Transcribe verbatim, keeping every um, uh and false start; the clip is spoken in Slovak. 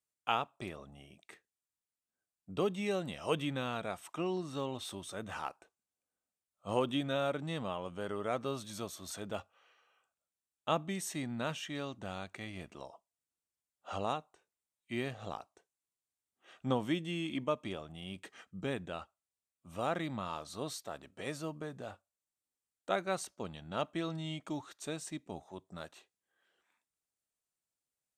a pilník. Do dielne hodinára vklzol sused had. Hodinár nemal veru radosť zo suseda, aby si našiel dáke jedlo. Hlad je hlad. No vidí iba pilník, beda, vari má zostať bez obeda. Tak aspoň na pilníku chce si pochutnať.